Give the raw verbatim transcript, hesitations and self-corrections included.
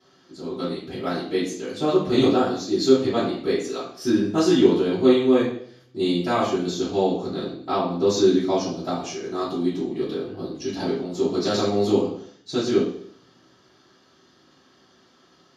怎么跟你陪伴一辈子的人。虽然说朋友当然也是会陪伴你一辈子啦，是，但是有的人会因为你大学的时候可能啊，我们都是高雄的大学，那读一读，有的人可能去台北工作，或家乡工作，甚至有